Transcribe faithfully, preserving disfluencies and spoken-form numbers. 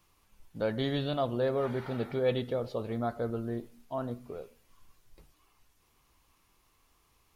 The division of labor between the two editors was remarkably unequal.